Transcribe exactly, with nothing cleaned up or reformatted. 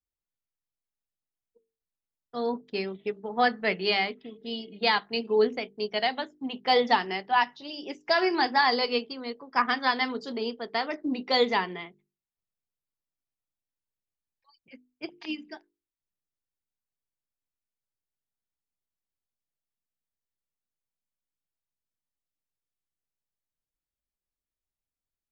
Okay, okay, बहुत बढ़िया है क्योंकि ये आपने गोल सेट नहीं करा है, बस निकल जाना है। तो एक्चुअली इसका भी मज़ा अलग है कि मेरे को कहाँ जाना है मुझे नहीं पता है बट निकल जाना है। इस इस चीज़ का